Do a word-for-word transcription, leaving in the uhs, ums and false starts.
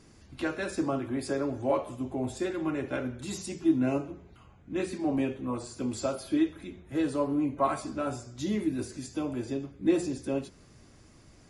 e que até semana que vem sairão votos do Conselho Monetário disciplinando. Nesse momento nós estamos satisfeitos que resolve o impasse das dívidas que estão vencendo nesse instante.